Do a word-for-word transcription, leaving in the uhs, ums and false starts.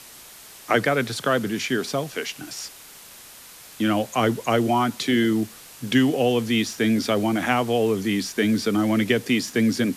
I've got to describe it as sheer selfishness. You know, I, I want to do all of these things. I want to have all of these things, and I want to get these things in